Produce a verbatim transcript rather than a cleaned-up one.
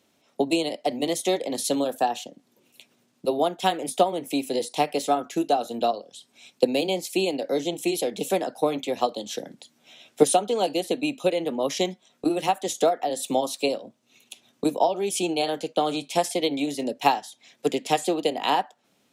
will be administered in a similar fashion. The one-time installment fee for this tech is around two thousand dollars. The maintenance fee and the urgent fees are different according to your health insurance. For something like this to be put into motion, we would have to start at a small scale. We've already seen nanotechnology tested and used in the past, but to test it with an app